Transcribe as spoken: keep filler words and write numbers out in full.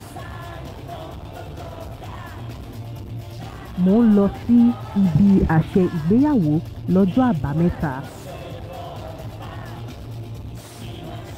Mo ń lọ sí ibi àṣẹ ìgbéyàwó lọ́jọ́ àbámẹ́ta.